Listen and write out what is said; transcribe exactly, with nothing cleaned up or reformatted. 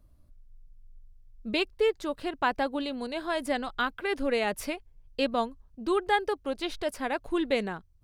ব্যক্তির চোখের পাতাগুলি মনে হয় যেন আঁকড়ে ধরে আছে এবং দুর্দান্ত প্রচেষ্টা ছাড়া খুলবে না।